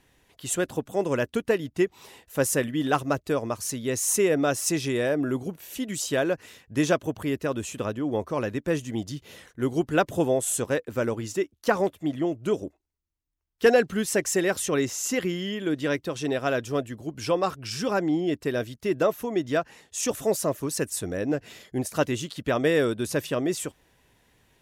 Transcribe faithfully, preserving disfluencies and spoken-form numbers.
qui souhaite reprendre la totalité. Face à lui, l'armateur marseillais C M A C G M, le groupe Fiducial, déjà propriétaire de Sud Radio, ou encore la Dépêche du Midi. Le groupe La Provence serait valorisé quarante millions d'euros. Canal plus accélère sur les séries. Le directeur général adjoint du groupe, Jean-Marc Juramy, était l'invité d'Infomédia sur France Info cette semaine. Une stratégie qui permet de s'affirmer sur